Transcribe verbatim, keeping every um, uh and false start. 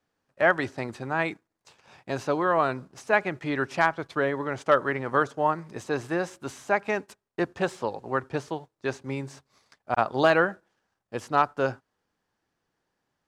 everything tonight. And so we're on Second Peter chapter three. We're going to start reading at verse one. It says this, the second epistle. The word epistle just means uh, letter. It's not the